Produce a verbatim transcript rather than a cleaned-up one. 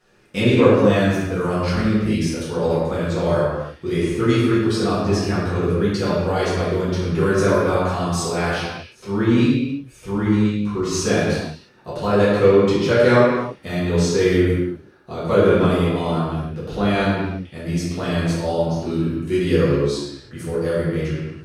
Any of our plans that are on Training Peaks, that's where all our plans are, with a thirty-three percent off discount code of the retail price by going to endurancehour.com slash three three percent. Apply that code to checkout and you'll save uh, quite a bit of money on the plan, and these plans all include videos before every major